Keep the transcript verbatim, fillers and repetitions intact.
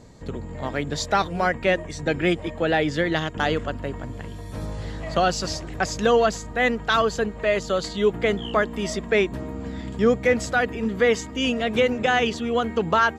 True. Okay, the stock market is the great equalizer. Lahat tayo pantay-pantay. So as, as low as ten thousand pesos, you can participate. You can start investing. Again guys, we want to bat